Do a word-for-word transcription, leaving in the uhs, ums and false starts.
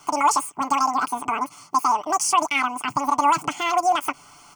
to be malicious when donating your ex's belongings. They say, make sure the items are things that have been left behind with you, not some